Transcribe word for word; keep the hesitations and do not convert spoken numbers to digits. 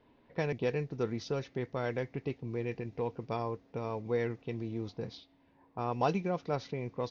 kind of get into the research paper, I'd like to take a minute and talk about uh, where can we use this. Uh, multi-graph clustering across